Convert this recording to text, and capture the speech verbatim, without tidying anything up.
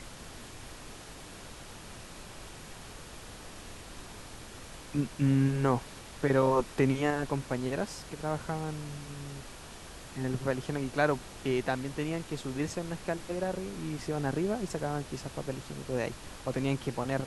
N- No, pero tenía compañeras que trabajaban en el papel higiénico y claro, eh, también tenían que subirse a una escalera arri- y se iban arriba y sacaban quizás papel higiénico de ahí. O tenían que poner